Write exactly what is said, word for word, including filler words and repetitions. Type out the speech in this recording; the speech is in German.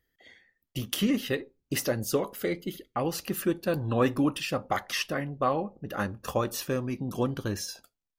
Die Kirche ist ein sorgfältig ausgeführter neugotischer Backsteinbau mit einem kreuzförmigen Grundriss.